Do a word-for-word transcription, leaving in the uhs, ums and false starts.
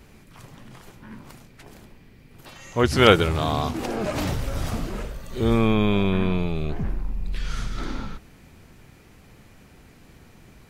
追い詰められてるな。うーん。